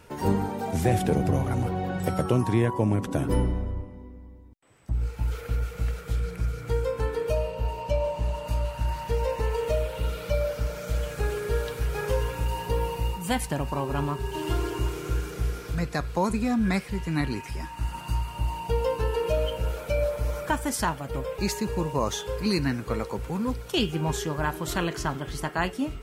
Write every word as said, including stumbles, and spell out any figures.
Δεύτερο πρόγραμμα, εκατόν τρία κόμμα επτά. Δεύτερο πρόγραμμα. Με τα πόδια μέχρι την αλήθεια. Κάθε Σάββατο η στιχουργός Λίνα Νικολακοπούλου και η δημοσιογράφος Αλεξάνδρα Χριστακάκη